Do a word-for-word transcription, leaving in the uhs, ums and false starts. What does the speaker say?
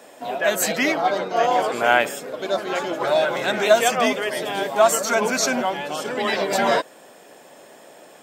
L C D. Nice. And the L C D does transition to